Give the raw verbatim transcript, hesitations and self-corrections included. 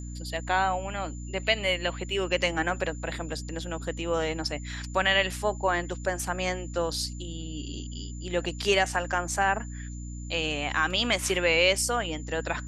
O sea, cada uno, depende del objetivo que tenga, ¿no? Pero, por ejemplo, si tienes un objetivo de, no sé, poner el foco en tus pensamientos y, y, y lo que quieras alcanzar, eh, a mí me sirve eso y entre otras